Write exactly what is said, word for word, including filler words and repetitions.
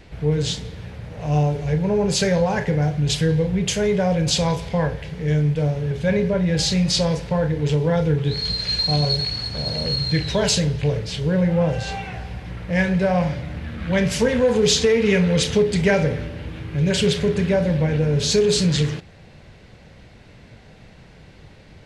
was, uh, I don't want to say a lack of atmosphere, but we trained out in South Park. And uh, if anybody has seen South Park, it was a rather de uh, uh, depressing place, it really was. And uh, when Three Rivers Stadium was put together, and this was put together by the citizens of